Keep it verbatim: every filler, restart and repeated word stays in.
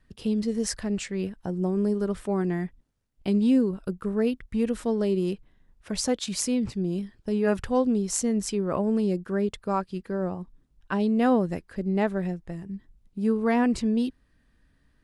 I came to this country, a lonely little foreigner, and you, a great, beautiful lady, for such you seem to me, though you have told me since you were only a great, gawky girl. I know that could never have been. You ran to meet